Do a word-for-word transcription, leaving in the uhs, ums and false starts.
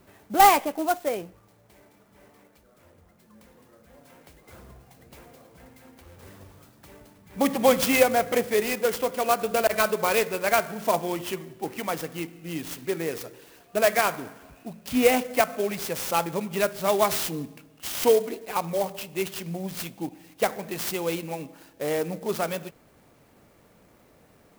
Black, é com você. Muito bom dia, minha preferida. Eu estou aqui ao lado do delegado Barreto. Delegado, por favor, chega um pouquinho mais aqui. Isso, beleza. Delegado, o que é que a polícia sabe? Vamos direto ao assunto. Sobre a morte deste músico que aconteceu aí num, é, num cruzamento.